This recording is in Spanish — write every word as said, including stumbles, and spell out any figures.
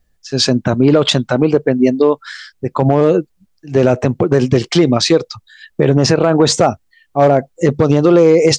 sesenta mil a ochenta mil, dependiendo de cómo, de la tempo- del, del clima, ¿cierto? Pero en ese rango está. Ahora, eh, poniéndole esto